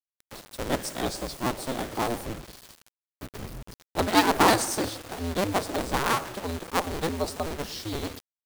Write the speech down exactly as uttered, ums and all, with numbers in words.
zuletzt erst das Wort zu ergreifen. Und er erweist sich in dem, was er sagt und auch in dem, was dann geschieht,